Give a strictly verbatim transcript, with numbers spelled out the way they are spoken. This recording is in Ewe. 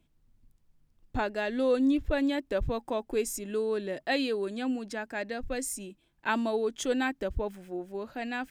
Pagalonyiƒe nye teƒe kɔkɔe si lowo le eye wònye modzakaɖeƒe si amewo tsona teƒe vovovowo hena